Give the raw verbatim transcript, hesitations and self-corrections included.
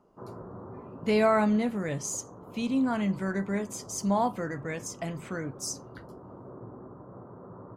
They are omnivorous, feeding on invertebrates, small vertebrates, and fruits.